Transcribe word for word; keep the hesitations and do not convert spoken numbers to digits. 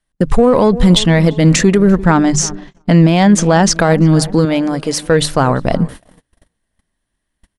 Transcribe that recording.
The poor old pensioner had been true to her promise, and man's last garden was blooming like his first flower bed.